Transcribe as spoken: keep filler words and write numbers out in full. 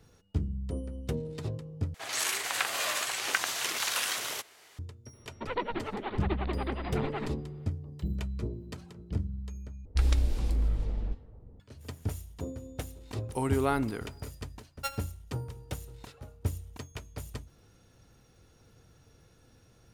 Oleolander.